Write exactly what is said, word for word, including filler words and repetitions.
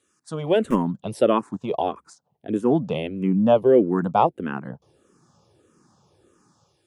So he went home and set off with the ox, and his old dame knew never a word about the matter.